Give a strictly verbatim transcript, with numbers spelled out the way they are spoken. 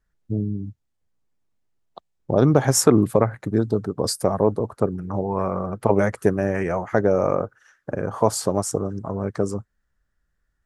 مم. وبعدين بحس الفرح الكبير ده بيبقى استعراض أكتر من هو طابع اجتماعي أو حاجة آه، خاصة مثلا أو هكذا.